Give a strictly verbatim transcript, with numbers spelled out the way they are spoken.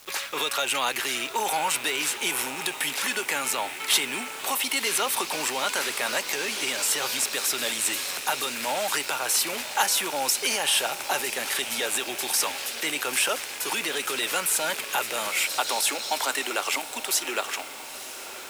Votre agent agréé Orange, Base et vous depuis plus de quinze ans. Chez nous, profitez des offres conjointes avec un accueil et un service personnalisé. Abonnement, réparation, assurance et achat avec un crédit à zéro pour cent. Télécom Shop, rue des Récollets vingt-cinq à Binche. Attention, emprunter de l'argent coûte aussi de l'argent.